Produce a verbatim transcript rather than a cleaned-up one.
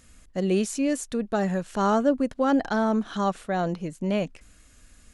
Alicia stood by her father with one arm half round his neck.